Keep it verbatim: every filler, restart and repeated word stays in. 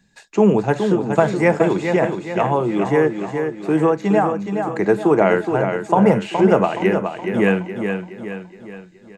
中午他吃午饭时间很有限，然后有些有些，所以说尽量尽量给他做点做点方便吃的吧，也也也也也。